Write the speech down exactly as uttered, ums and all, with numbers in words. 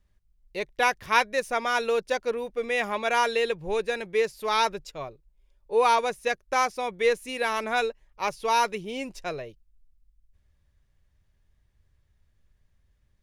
एकटा खाद्य समालोचक रूपमे हमरा लेल भोजन बेस्वाद छल। ओ आवश्यकतासँ बेसी रान्हल आ स्वादहीन छलैक।